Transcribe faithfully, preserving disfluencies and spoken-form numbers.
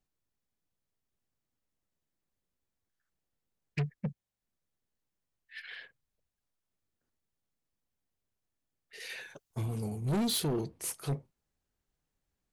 あの、文章を使っ